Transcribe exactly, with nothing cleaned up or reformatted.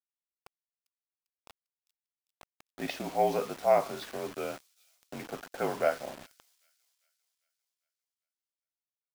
These two holes at the top is for the when you put the cover back on.